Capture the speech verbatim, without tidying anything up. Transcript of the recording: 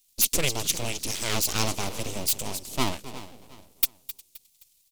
is pretty much going to house all of our videos going forward.